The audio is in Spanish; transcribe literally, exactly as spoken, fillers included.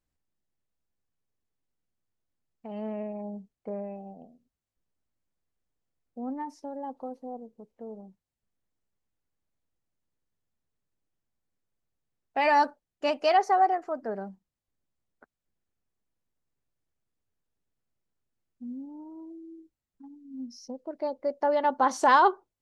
Este, una sola cosa del futuro. Pero que quiero saber el futuro. Mm, ay, no sé por qué que todavía no ha pasado.